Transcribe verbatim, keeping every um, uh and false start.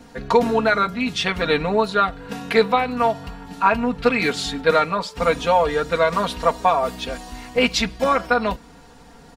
è come una radice velenosa che vanno a nutrirsi della nostra gioia, della nostra pace e ci portano